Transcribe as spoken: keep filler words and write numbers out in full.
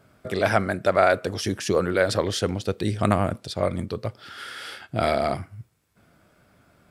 Kyllä hämmentävää, että kun syksy on yleensä ollut semmoista, että ihanaa, että saa niin tota, ää,